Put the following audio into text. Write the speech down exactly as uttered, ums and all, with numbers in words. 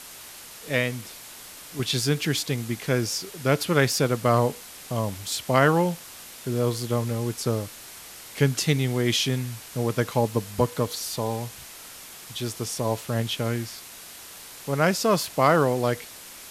And which is interesting because that's what I said about um, Spiral. For those that don't know, it's a continuation of what they call the Book of Saw, which is the Saw franchise. When I saw Spiral, like,